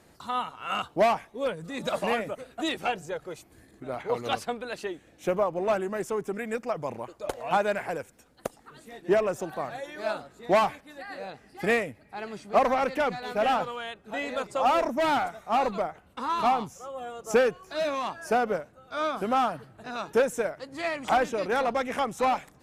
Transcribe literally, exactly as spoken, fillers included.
ها واحد دي دفع دي فرز يا كشت لا حول ولا قسم بالله شيء. شباب والله اللي ما يسوي تمرين يطلع برا، هذا انا حلفت. يلا يا سلطان. يلا واحد اثنين ارفع ركب ثلاث ارفع اربع خمس ست سبع ثمان تسع عشر. يلا باقي خمس. واحد